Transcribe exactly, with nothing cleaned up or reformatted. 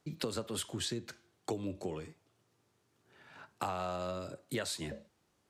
to za to zkusit komukoli. A jasně,